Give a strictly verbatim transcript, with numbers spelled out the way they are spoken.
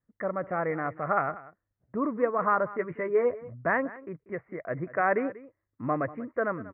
कर्मचारिणा सह दुर्व्यवहारस्य विषये बैंक इत्यस्य अधिकारी मम चिन्तनं